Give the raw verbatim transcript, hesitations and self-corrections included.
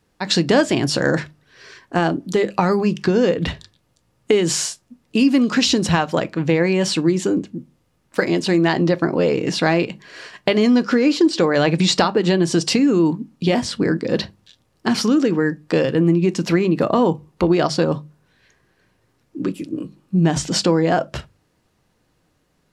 actually does answer, um, the, are we good? Is even Christians have like various reasons for answering that in different ways, right? And in the creation story, like if you stop at Genesis two, yes, we're good. Absolutely, we're good. And then you get to three and you go, oh, but we also, we can mess the story up.